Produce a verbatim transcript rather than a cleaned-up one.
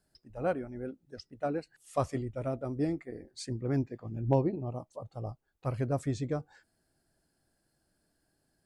hospitalario, a nivel de hospitales, facilitará también que simplemente con el móvil, no hará falta la tarjeta física,